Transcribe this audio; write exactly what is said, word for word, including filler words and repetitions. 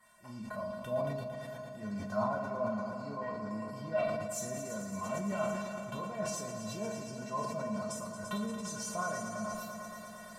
i kao Toni, ili Dario, Mario, ili Ija, ili Cerija, ili Marija, dodaje se jer između osnovnih nastavka. To vidi se stare imena.